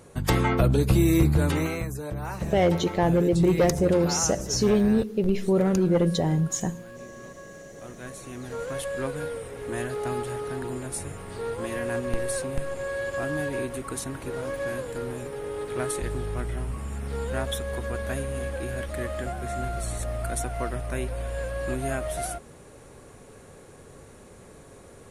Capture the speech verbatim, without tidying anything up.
Reggica delle Brigate Rosse si riunì e vi furono divergenze. और मेरे education के बात करें तो मैं क्लास एट में पढ़ रहा हूँ और आप सबको पता ही है कि हर क्रिएटर किसी न किसी का सपोर्ट रहता ही मुझे आपसे